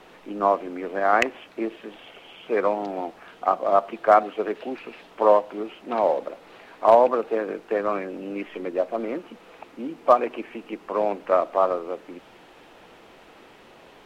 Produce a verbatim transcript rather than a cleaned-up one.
e nove mil reais, esses serão a, aplicados recursos próprios na obra. A obra ter, terá início imediatamente e para que fique pronta para as atividades